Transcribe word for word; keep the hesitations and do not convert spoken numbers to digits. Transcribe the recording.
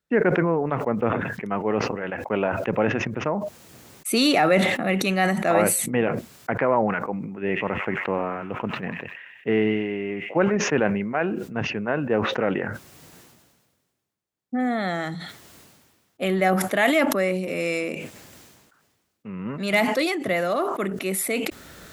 Sí, acá tengo unas cuantas que me acuerdo sobre la escuela. ¿Te parece si empezamos? Sí, a ver, a ver quién gana esta A ver, vez. mira, acá va una con, de- con respecto a los continentes. Eh, ¿cuál es el animal nacional de Australia? Ah, el de Australia, pues, eh, Mm, mira, estoy entre dos porque sé que